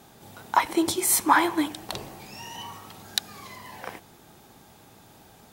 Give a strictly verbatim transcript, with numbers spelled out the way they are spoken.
I think he's smiling.